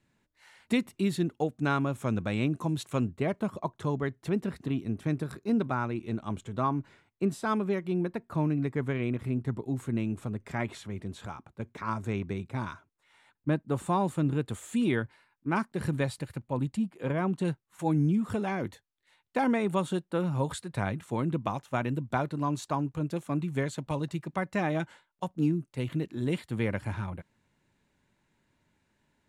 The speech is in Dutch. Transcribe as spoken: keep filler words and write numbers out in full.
Dit is een opname van de bijeenkomst van dertig oktober tweeduizend drieëntwintig in de Bali in Amsterdam in samenwerking met de Koninklijke Vereniging ter Beoefening van de Krijgswetenschap, de K V B K. Met de val van Rutte vier maakt de gevestigde politiek ruimte voor nieuw geluid. Daarmee was het de hoogste tijd voor een debat waarin de buitenlandstandpunten van diverse politieke partijen opnieuw tegen het licht werden gehouden.